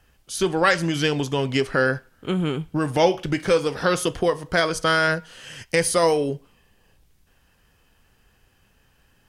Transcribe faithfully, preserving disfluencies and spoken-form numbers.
Civil Rights Museum was going to give her mm-hmm. revoked because of her support for Palestine. And so